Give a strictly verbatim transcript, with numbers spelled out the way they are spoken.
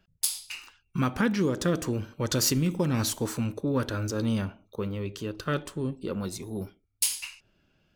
Mapadri watatu watasimikwa na Askofu Mkuu wa Tanzania kwenye wiki ya tatu ya mwezi huu.